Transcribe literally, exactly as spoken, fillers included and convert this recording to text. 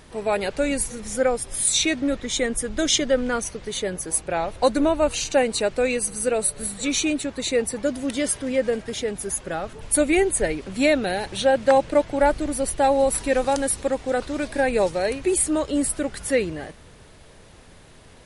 To jest wzrost z siedmiu tysięcy do siedemnastu tysięcy spraw. Odmowa wszczęcia to jest wzrost z dziesięciu tysięcy do dwudziestu jeden tysięcy spraw. Co więcej, wiemy, że do prokuratur zostało skierowane z prokuratury krajowej pismo instrukcyjne.